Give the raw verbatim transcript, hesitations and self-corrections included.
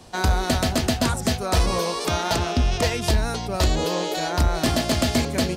rasga tua roupa, beijando tua boca, fica me